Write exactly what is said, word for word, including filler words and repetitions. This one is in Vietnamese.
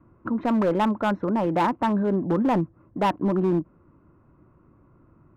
không trăm mười lăm con số này đã tăng hơn bốn lần, đạt một nghìn